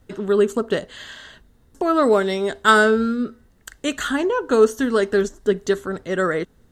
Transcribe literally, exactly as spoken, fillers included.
really flipped it. Spoiler warning, um, it kind of goes through, like, there's, like, different iterations.